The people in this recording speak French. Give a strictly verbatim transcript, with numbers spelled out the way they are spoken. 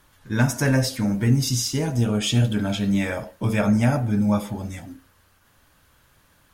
L'installation bénéficiaire des recherches de l'ingénieur auvergnat Benoît Fournéron.